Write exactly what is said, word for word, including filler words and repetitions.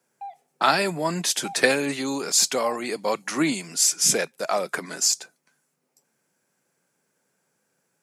"I want to tell you a story about dreams," said the alchemist.